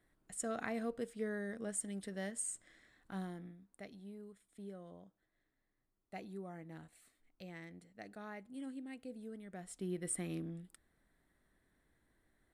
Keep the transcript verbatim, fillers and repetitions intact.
So I hope if you're listening to this, um, that you feel that you are enough, and that God, you know, he might give you and your bestie the same